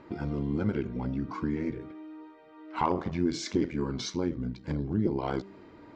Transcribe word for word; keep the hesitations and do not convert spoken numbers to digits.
and the limited one you created. How could you escape your enslavement and realize